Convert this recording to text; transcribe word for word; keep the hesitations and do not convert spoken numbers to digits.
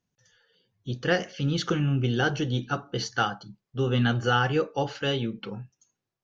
I tre finiscono in un villaggio di appestati, dove Nazario offre aiuto.